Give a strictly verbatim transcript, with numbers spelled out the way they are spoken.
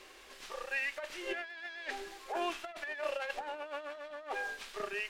Brigadier, vous avez raison. Brigadier.